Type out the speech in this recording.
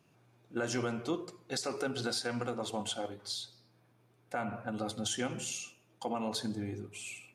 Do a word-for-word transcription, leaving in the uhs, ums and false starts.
La joventut és el temps de sembra dels bons hàbits, tant en les nacions com en els individus.